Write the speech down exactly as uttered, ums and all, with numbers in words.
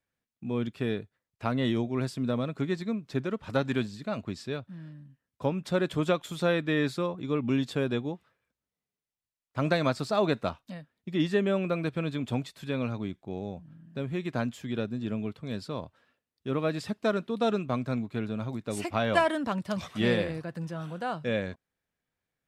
뭐 이렇게 당에 요구를 했습니다만 그게 지금 제대로 받아들여지지가 않고 있어요. 음. 검찰의 조작 수사에 대해서 이걸 물리쳐야 되고 당당히 맞서 싸우겠다. 네. 이게 이재명 당대표는 지금 정치 투쟁을 하고 있고 음. 그다음에 회기 단축이라든지 이런 걸 통해서 여러 가지 색다른 또 다른 방탄국회를 저는 하고 있다고 색다른 봐요. 색다른 방탄국회가 예. 등장한 거다? 예.